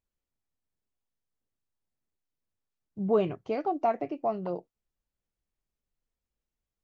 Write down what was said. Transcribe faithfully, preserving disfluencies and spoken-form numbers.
Bueno, quiero contarte que cuando